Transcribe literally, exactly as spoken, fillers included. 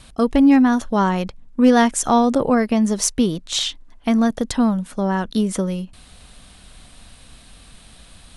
Open your mouth wide, relax all the organs of speech, and let the tone flow out easily.